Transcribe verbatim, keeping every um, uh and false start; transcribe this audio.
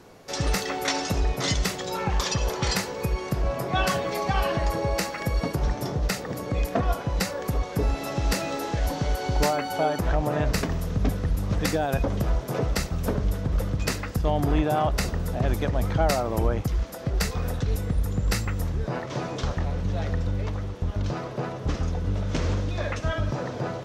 Quad five coming in. They got it. Saw him lead out. I had to get my car out of the way.